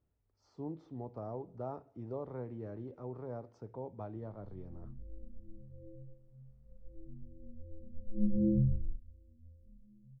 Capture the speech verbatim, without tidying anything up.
Zuntz mota hau da idorreriari aurre hartzeko baliagarriena.